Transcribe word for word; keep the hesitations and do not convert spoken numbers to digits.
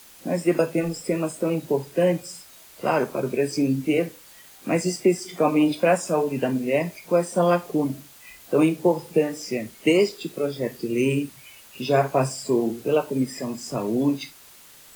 nós debatemos temas tão importantes, claro, para o Brasil inteiro, mas especificamente para a saúde da mulher, ficou essa lacuna. Então, a importância deste projeto de lei, que já passou pela Comissão de Saúde,